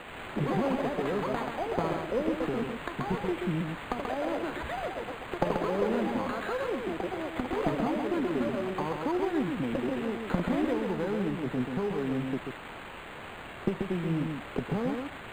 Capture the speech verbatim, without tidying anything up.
Contained over the variances in silver and the